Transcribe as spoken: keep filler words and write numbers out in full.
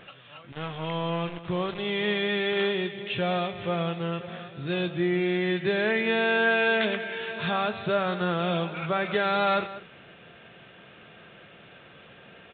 نهان کنید کفنم ز دیده حسنم وگر